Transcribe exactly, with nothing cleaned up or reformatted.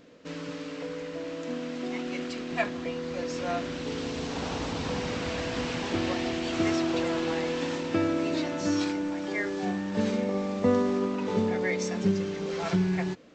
Can't get too peppery because uh, I'm going to need this for my patients and my care home. Are very sensitive to a lot of pepper.